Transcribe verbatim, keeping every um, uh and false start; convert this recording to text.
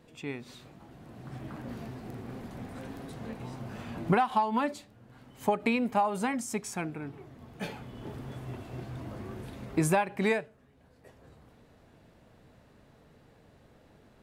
cheers. Beta, how much? fourteen thousand six hundred. Is that clear?